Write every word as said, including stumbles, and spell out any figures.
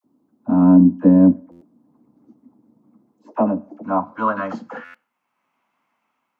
and uh, stunning. No, really nice.